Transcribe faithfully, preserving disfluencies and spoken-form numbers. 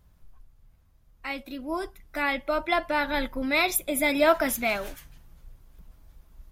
El tribut que el poble paga al comerç és allò que es veu.